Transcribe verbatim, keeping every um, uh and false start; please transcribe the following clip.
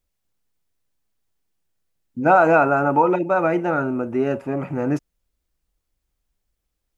لا لا لا، انا بقول لك بقى بعيدا عن الماديات، فاهم؟ احنا